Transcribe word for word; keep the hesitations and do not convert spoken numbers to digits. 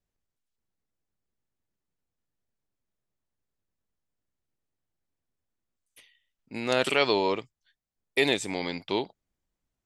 Narrador, en ese momento,